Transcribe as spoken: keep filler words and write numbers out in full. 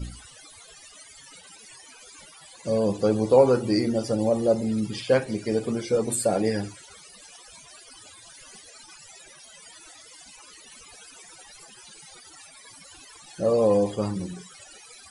اه طيب، وتقعد قد ايه مثلا، ولا بال- بالشكل كده كل شويه ابص عليها؟ اه فاهمك.